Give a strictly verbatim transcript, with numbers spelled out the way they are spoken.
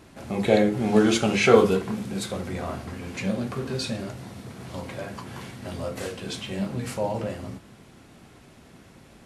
Okay, and we're just going to show that it's going to be on. We're going to gently put this in, okay, and let that just gently fall down.